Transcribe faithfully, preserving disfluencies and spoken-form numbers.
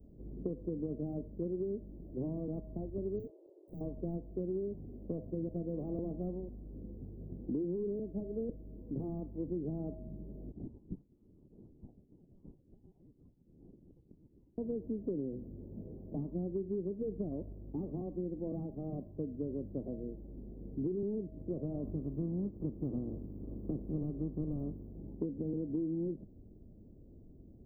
করতে বসাত করবে, ঘর রক্ষা করবে, সব কাজ করবে, প্রত্যেকের সাথে ভালোবাসাবো, বিভুর হয়ে থাকবে, ঘাত প্রতিঘাত হবে। কি করে টাকা যদি হতে চাও আঘাতের পর আঘাত সহ্য করতে হবে, দুর্মুখ দুর্মুখ করতে হবে, একতলা দুতলা দুর্মুখ